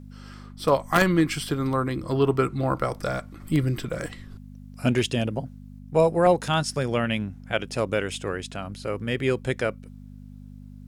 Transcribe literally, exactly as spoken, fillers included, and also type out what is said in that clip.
So I'm interested in learning a little bit more about that even today. Understandable. Well, we're all constantly learning how to tell better stories, Tom, so maybe you'll pick up